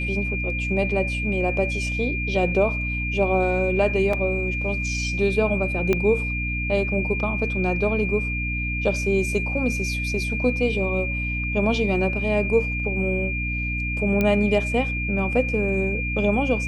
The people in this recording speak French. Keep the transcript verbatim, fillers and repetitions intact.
cuisine, faudrait que tu m'aides là-dessus, mais la pâtisserie, j'adore. Genre, heu, là d'ailleurs, heu, je pense d'ici deux heures, on va faire des gaufres avec mon copain. En fait, on adore les gaufres. Genre, c'est c'est con, mais c'est sous c'est sous-coté. Genre, heu, vraiment, j'ai eu un appareil à gaufres pour mon pour mon anniversaire, mais en fait, heu, vraiment, genre